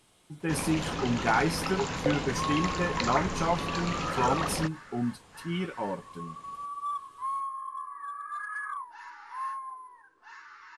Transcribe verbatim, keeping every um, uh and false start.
sich um Geister für bestimmte Landschaften, Pflanzen und Tierarten.